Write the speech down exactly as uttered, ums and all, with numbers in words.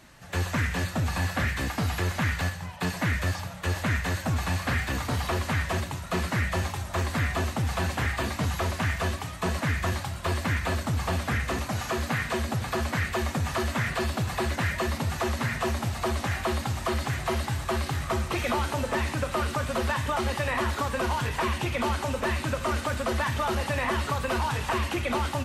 Kicking hard from the back to the front, front to the back, club that's in the house, causing a heart attack. Kicking hard from